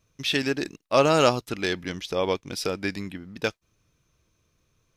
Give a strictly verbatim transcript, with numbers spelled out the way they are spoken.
Bir şeyleri ara ara hatırlayabiliyorum işte. Aa bak mesela dediğin gibi bir dakika